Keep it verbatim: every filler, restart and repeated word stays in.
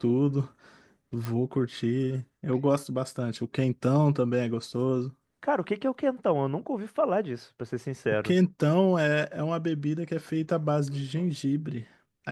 tudo. Vou curtir. Eu gosto bastante. O quentão também é gostoso. Cara, o que que é o quentão? Eu nunca ouvi falar disso, pra ser O sincero. quentão é, é uma bebida que é feita à base de gengibre.